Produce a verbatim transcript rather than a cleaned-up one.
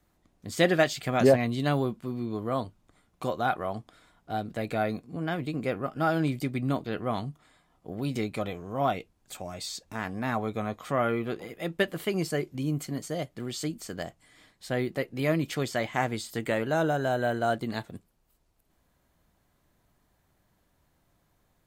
Instead of actually coming out yeah. saying, you know, we, we were wrong, got that wrong, um, they're going, well, no, we didn't get it wrong. Not only did we not get it wrong, we did got it right twice, and now we're going to crow. But the thing is, that the internet's there, the receipts are there. So the, the only choice they have is to go, la, la, la, la, la, didn't happen.